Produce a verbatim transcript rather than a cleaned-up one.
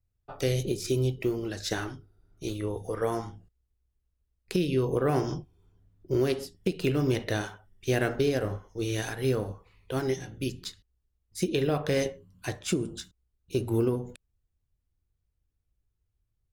te i cingi tung lacam i yo orom. Ki yo orom, ngwec pi kilomita pyerabiro wiye aryo tone abic ci iloke acuc igulu.